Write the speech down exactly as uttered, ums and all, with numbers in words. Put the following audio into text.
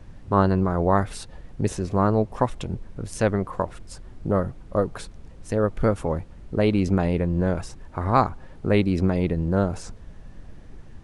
Mine and my wife's, Missus Lionel Crofton of Seven Crofts, no, Oaks, Sarah Purfoy, lady's maid and nurse, ha ha, lady's maid and nurse.